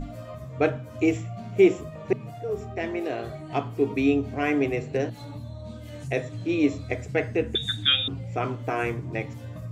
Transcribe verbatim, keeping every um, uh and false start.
But is his physical stamina up to being Prime Minister, as he is expected to sometime next